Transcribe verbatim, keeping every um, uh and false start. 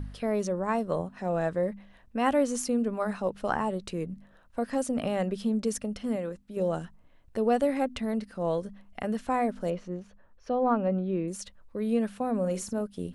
Carrie's arrival, however, matters assumed a more hopeful attitude, for Cousin Anne became discontented with Beulah. The weather had turned cold, and the fireplaces, so long unused, were uniformly smoky.